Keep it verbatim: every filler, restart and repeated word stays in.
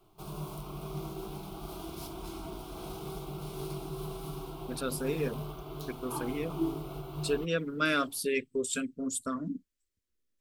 अच्छा सही है, फिर तो सही है। चलिए मैं आपसे एक क्वेश्चन पूछता हूँ।